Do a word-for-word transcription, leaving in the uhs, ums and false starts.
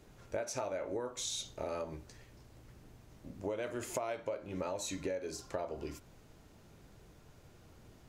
That's how that works. Um, whatever five button mouse you get is probably